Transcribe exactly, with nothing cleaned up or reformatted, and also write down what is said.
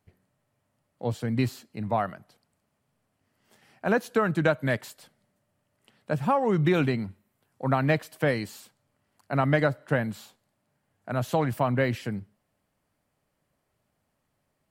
also in this environment. And let's turn to that next. That how are we building on our next phase and our mega trends and our solid foundation